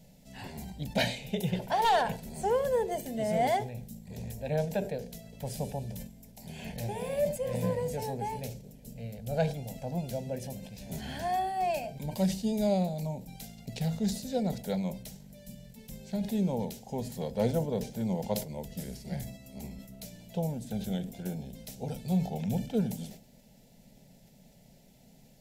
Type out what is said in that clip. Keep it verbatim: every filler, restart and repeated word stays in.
いっぱいあら、そうなんですね。そうですね、えー、誰が見たってポストポンド、えー、強そうですよね。えー、マガヒも多分頑張りそうな気がします。はい。マガヒがあの客室じゃなくてあのシャンティのコースは大丈夫だっていうのが分かったのは大きいですね。うん、友道選手が言ってるように、俺なんか思ったよりずっと